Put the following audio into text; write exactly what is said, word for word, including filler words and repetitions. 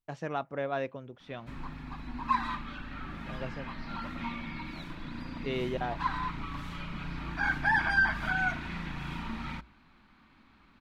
hacer la prueba de conducción. Tengo que hacer. Y ya.